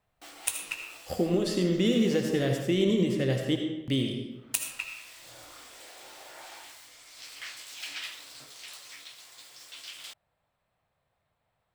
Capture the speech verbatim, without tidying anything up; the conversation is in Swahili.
Khumusi mbili za thelathini ni thelathini na mbili.